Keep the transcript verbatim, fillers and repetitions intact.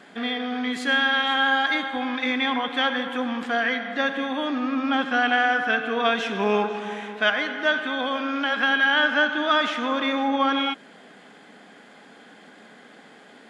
من نسائكم إن ارتبتم فعدتهن ثلاثة أشهر فعدتهن ثلاثة أشهر